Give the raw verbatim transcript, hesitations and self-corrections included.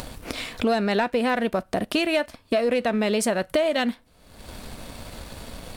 Luemme läpi Harry Potter-kirjat ja yritämme lisätä teidän